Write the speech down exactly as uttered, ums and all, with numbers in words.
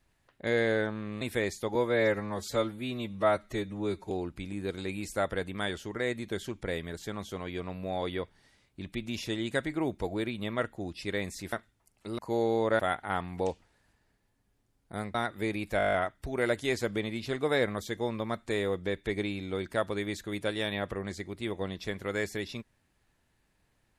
Eh, manifesto, governo, Salvini batte due colpi, leader leghista apre a Di Maio sul reddito e sul Premier, se non sono io non muoio. Il P D sceglie i capigruppo, Guerini e Marcucci, Renzi fa ancora fa ambo. Ancora verità, pure la Chiesa benedice il governo, secondo Matteo e Beppe Grillo. Il capo dei vescovi italiani apre un esecutivo con il centrodestra e i cinque